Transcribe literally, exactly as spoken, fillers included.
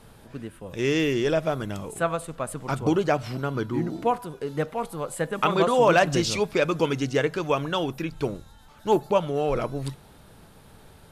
beaucoup d'efforts. Et la femme maintenant. Ça va se passer pour toi. Une porte, des portes, certaines portes vont s'ouvrir.